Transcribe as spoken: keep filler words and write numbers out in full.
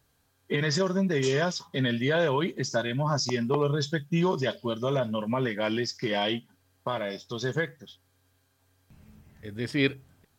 En ese orden de ideas, en el día de hoy estaremos haciendo lo respectivo de acuerdo a las normas legales que hay para estos efectos. Es decir,